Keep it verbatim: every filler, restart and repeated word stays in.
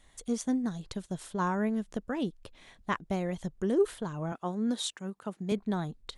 is the night of the flowering of the brake, that beareth a blue flower on the stroke of midnight.